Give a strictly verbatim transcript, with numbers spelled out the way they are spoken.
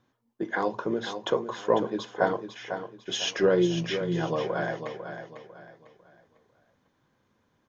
The alchemist took from his pouch the strange yellow egg.